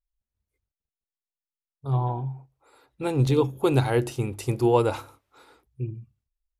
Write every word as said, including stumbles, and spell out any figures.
哦，那你这个混的还是挺挺多的。嗯